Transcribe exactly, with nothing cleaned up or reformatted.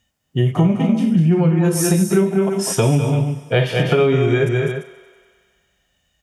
E como que a gente vivia uma vida sem preocupação, né? Acho que pra eu dizer,